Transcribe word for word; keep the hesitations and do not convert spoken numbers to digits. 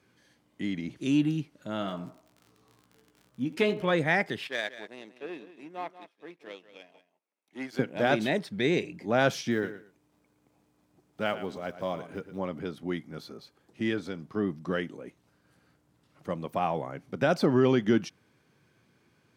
Edie. Edie. Um, you can't play hack-a-shack with him, too. He knocked his free throws down. He's a, that's, I mean, that's big. Last year, that was, I thought, one of his weaknesses. He has improved greatly from the foul line. But that's a really good